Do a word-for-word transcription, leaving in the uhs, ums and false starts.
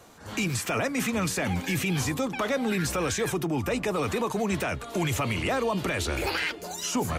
Instal·lem i financem i fins i tot paguem l'instal·lació fotovoltaica de la teva comunitat, unifamiliar o empresa. Suma't.